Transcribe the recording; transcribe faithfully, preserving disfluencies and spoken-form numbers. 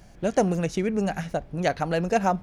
แล้วแต่มึงในชีวิตมึงอะสัตว์มึงอยากทำอะไรมึงก็ท